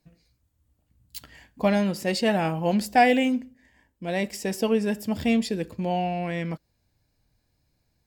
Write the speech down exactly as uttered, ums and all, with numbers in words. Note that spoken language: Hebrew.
כל הנושא של ההום סטיילינג, מלא אקססוריז לצמחים, שזה כמו